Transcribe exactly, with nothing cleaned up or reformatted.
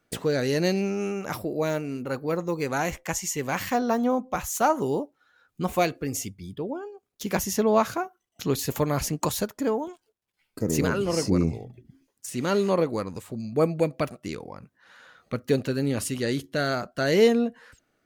juega bien en... Juan, recuerdo que va, casi se baja el año pasado. ¿No fue al Principito, weón? Que casi se lo baja. Se fueron a cinco sets, creo, weón. Si mal no sí. recuerdo. Si mal no recuerdo. Fue un buen, buen partido, weón. Partido entretenido. Así que ahí está, está él.